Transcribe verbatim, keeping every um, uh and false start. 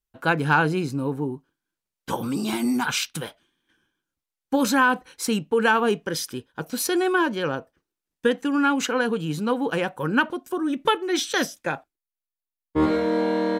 Kať hází znovu. To mě naštve. Pořád se jí podávají prsty a to se nemá dělat. Petruna už ale hodí znovu a jako na potvoru jí padne šestka.